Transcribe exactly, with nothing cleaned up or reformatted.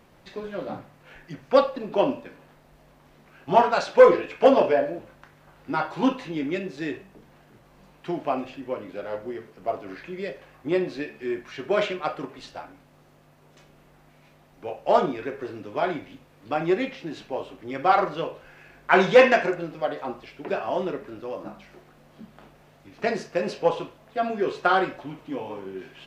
I pod tym kątem można spojrzeć po nowemu na kłótnię między, tu pan Śliwonik zareaguje bardzo życzliwie, między y, Przybłosiem a trupistami. Bo oni reprezentowali w manieryczny sposób, nie bardzo, ale jednak reprezentowali antysztukę, a on reprezentował nadsztukę. I w ten, ten sposób, ja mówię o starej kłótni, o